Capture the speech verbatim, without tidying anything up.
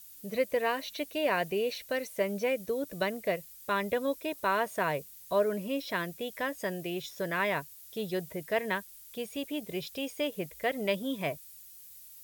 धृतराष्ट्र के आदेश पर संजय दूत बनकर पांडवों के पास आए और उन्हें शांति का संदेश सुनाया कि युद्ध करना किसी भी दृष्टि से हितकर नहीं है।